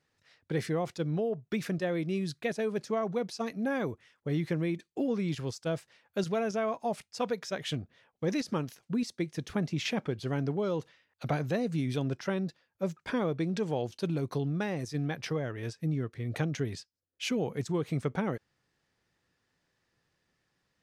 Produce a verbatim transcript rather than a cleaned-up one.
But if you're after more beef and dairy news, get over to our website now, where you can read all the usual stuff, as well as our off-topic section, where this month we speak to twenty shepherds around the world about their views on the trend of power being devolved to local mayors in metro areas in European countries. Sure, it's working for Paris.